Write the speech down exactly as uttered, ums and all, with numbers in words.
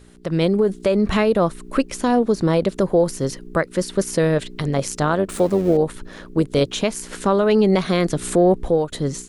The men were then paid off, quick sail was made of the horses, breakfast was served, and they started for the wharf, with their chests following in the hands of four porters.